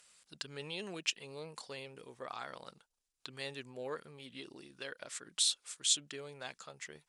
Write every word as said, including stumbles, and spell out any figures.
The dominion which England claimed over Ireland demanded more immediately their efforts for subduing that country.